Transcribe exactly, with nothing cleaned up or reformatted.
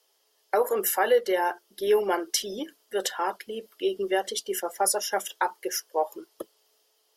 Auch im Falle der Geomantie wird Hartlieb gegenwärtig die Verfasserschaft abgesprochen.